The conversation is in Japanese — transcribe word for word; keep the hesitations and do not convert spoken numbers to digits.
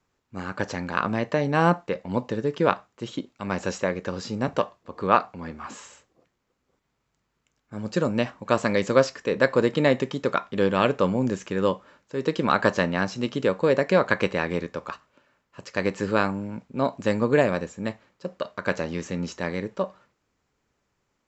まあ、赤ちゃんが甘えたいなって思ってる時は、是非甘えさせてあげてほしいなと僕は思います。まあ、もちろんね、お母さんが忙しくて抱っこできない時とかいろいろあると思うんですけれど、そういう時も赤ちゃんに安心できるよう声だけはかけてあげるとか、はちかげつ不安の前後ぐらいはですね、ちょっと赤ちゃん優先にしてあげると